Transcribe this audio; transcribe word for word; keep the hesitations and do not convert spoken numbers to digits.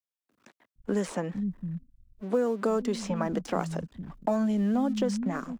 Listen, we'll go to see my betrothed, only not just now.